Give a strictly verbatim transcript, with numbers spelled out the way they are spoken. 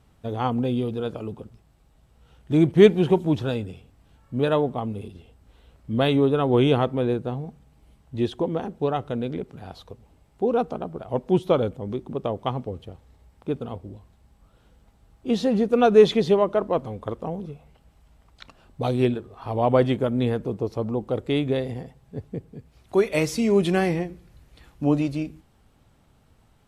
हाँ हमने ये योजना चालू कर दी, लेकिन फिर उसको पूछना ही नहीं, मेरा वो काम नहीं है जी। मैं योजना वही हाथ में लेता हूँ जिसको मैं पूरा करने के लिए प्रयास करूँ, पूरा तरह प्रयास, और पूछता रहता हूँ बताओ कहाँ पहुँचा, कितना हुआ। इससे जितना देश की सेवा कर पाता हूँ करता हूँ जी। बाकी हवाबाजी करनी है तो तो सब लोग करके ही गए हैं। कोई ऐसी योजनाएं हैं मोदी जी